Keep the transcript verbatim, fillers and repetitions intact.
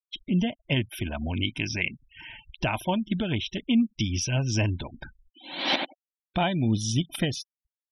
in der Elbphilharmonie gesehen. Davon die Berichte in dieser Sendung. Bei Musikfest